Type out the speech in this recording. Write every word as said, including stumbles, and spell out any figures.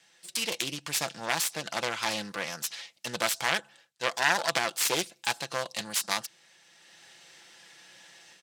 fifty to eighty percent less than other high-end brands. And the best part? They're all about safe, ethical, and responsible.